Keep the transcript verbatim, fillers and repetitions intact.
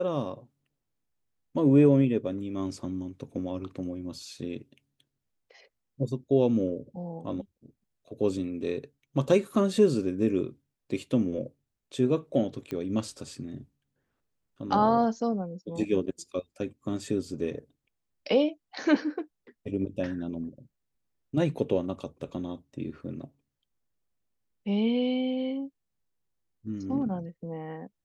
たら、まあ、上を見ればにまん、さんまんとかもあると思いますし、まあ、そこはもう、あの、おー。個々人で、まあ、体育館シューズで出るって人も、中学校の時はいましたしね。あの、ああ、そうなんですね。授業で使う体育館シューズでえ出るみたいなのも、ないことはなかったかなっていう風な。ええー、うそうなんん。ですね。